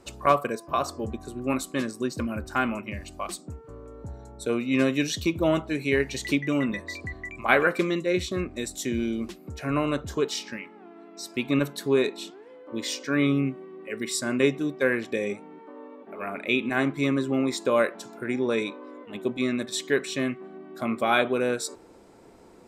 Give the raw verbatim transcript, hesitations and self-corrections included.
profit as possible because we want to spend as least amount of time on here as possible. So, you know, you just keep going through here, just keep doing this. My recommendation is to turn on a Twitch stream. Speaking of Twitch, we stream every Sunday through Thursday. Around eight, nine p m is when we start to pretty late. Link will be in the description. Come vibe with us.